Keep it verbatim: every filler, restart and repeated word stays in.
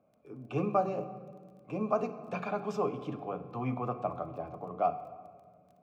現場で現場でだからこそ生きる子はどういう子だったのかみたいなところが